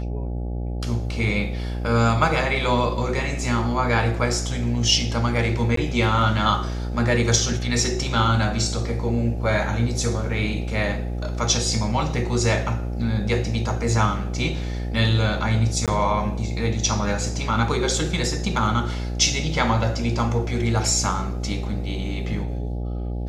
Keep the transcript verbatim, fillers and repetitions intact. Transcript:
Ok, uh, magari lo organizziamo, magari questo in un'uscita magari pomeridiana, magari verso il fine settimana, visto che comunque all'inizio vorrei che eh, facessimo molte cose a- eh, di attività pesanti nel, a inizio di- eh, diciamo della settimana, poi verso il fine settimana ci dedichiamo ad attività un po' più rilassanti, quindi più